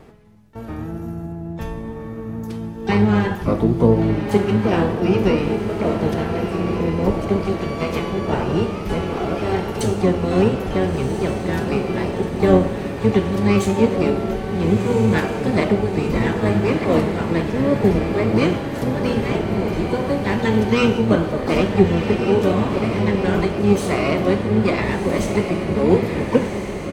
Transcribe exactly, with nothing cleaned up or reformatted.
Hoa và Tú Tô xin kính chào quý vị. Bắt đầu từ năm hai nghìn không trăm hai mươi mốt, trong chương trình ca nhạc thứ bảy sẽ mở ra trò chơi mới cho những giọng ca Việt tại Úc Châu. Chương trình hôm nay sẽ giới thiệu những gương mặt có thể trong quý vị đã quen biết rồi hoặc là chưa từng quen biết, không có đi hát chỉ có cái khả năng riêng của mình và sẽ dùng cái yếu đó, cái khả năng đó để chia sẻ với khán giả của ét bê Việt Ngữ.